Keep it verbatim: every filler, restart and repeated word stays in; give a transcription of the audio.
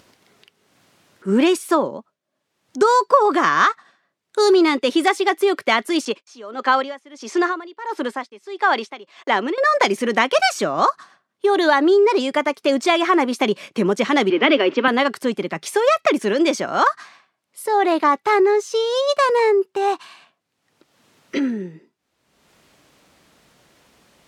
嬉しそう？どこが？海なんて日差しが強くて暑いし、潮の香りはするし、砂浜にパラソルさしてスイカ割りしたり、ラムネ飲んだりするだけでしょ？夜はみんなで浴衣着て打ち上げ花火したり、手持ち花火で誰が一番長くついてるか競い合ったりするんでしょ？それが楽しいだなんて。